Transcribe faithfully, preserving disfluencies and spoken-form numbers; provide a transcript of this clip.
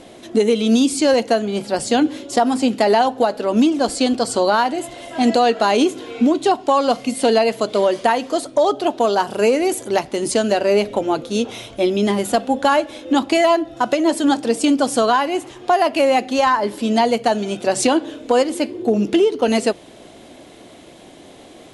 Desde el inicio de esta administración ya hemos instalado cuatro mil doscientos hogares en todo el país, muchos por los kits solares fotovoltaicos, otros por las redes, la extensión de redes como aquí en Minas de Zapucay. Nos quedan apenas unos trescientos hogares para que de aquí al final de esta administración poderse cumplir con ese